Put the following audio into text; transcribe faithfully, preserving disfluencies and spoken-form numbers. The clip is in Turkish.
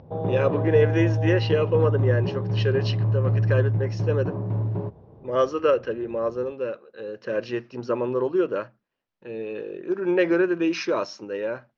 Ya bugün evdeyiz diye şey yapamadım yani. Çok dışarıya çıkıp da vakit kaybetmek istemedim. Mağaza da tabii mağazanın da e, tercih ettiğim zamanlar oluyor da e, ürününe göre de değişiyor aslında ya.